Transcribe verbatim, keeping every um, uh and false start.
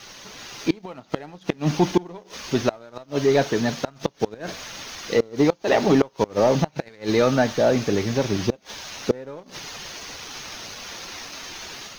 Y bueno, esperemos que en un futuro, pues la verdad no llegue a tener tanto poder. Eh, digo, estaría muy loco, ¿verdad? Una rebelión acá de inteligencia artificial. Pero